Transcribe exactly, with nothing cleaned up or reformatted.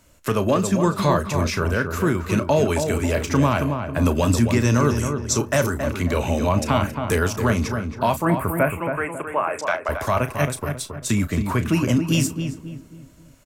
For the ones who work hard to ensure their crew can always go the extra mile, and the ones who get in early so everyone can go home on time, there's Grainger, offering professional-grade supplies backed by product experts so you can quickly and easily